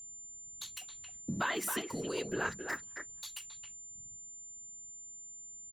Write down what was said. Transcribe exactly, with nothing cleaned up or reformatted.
Bicycle way black.